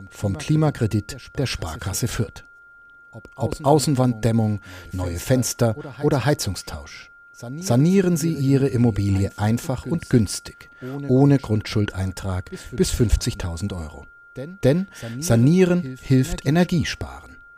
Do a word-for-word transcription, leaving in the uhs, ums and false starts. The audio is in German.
vom Klimakredit der Sparkasse Fürth. Ob Außenwanddämmung, neue Fenster oder Heizungstausch. Sanieren Sie Ihre Immobilie einfach und günstig, ohne Grundschuldeintrag bis fünfzigtausend Euro. Denn Sanieren hilft Energiesparen.